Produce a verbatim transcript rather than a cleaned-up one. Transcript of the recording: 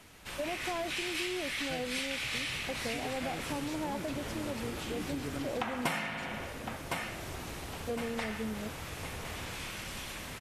Böyle tarifini biliyorsun, öğreniyorsun. Okey, ama ben, sen bunu hayata geçirmediğin sürece hiçbir ödün yok. Deneyimledin yok.